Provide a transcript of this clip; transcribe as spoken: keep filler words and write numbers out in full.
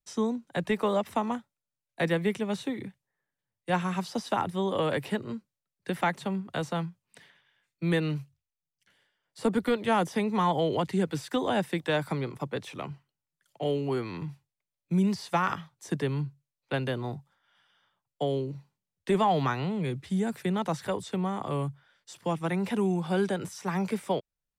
siden, at det er gået op for mig, at jeg virkelig var syg. Jeg har haft så svært ved at erkende det faktum, altså. Men så begyndte jeg at tænke meget over de her beskeder, jeg fik, da jeg kom hjem fra bachelor. Og øhm, mine svar til dem, blandt andet. Og det var jo mange øh, piger og kvinder, der skrev til mig og spurgte, hvordan kan du holde den slanke form?